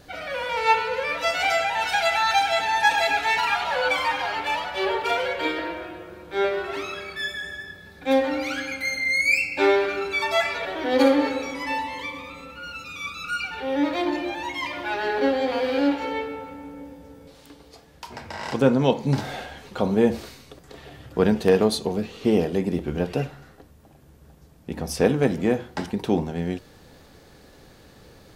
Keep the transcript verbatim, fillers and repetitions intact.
På denne måten kan vi orientere oss over hele gripebrettet. Vi kan selv velge hvilken tone vi vil.